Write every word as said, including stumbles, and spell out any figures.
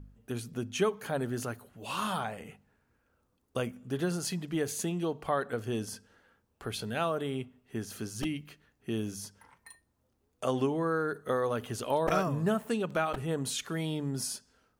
there's the joke kind of is like, why? Like, there doesn't seem to be a single part of his personality, his physique, his allure, or like his aura. Oh. Nothing about him screams